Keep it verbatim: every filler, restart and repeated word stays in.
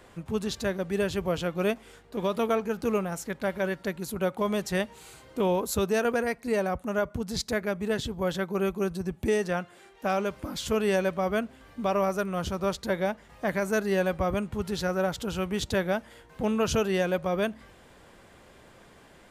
পঁচিশ টাকা বিরাশি পয়সা করে। তো গতকালকের তুলনায় আজকের টাকা রেটটা কিছুটা কমেছে। তো সৌদি আরবের এক রিয়ালে আপনারা পঁচিশ টাকা বিরাশি পয়সা করে করে যদি পেয়ে যান তাহলে পাঁচশো রিয়ালে পাবেন বারো হাজার নয়শো দশ টাকা, এক হাজার রিয়ালে পাবেন পঁচিশ হাজার আটশোশো বিশ টাকা, পনেরোশো রিয়ালে পাবেন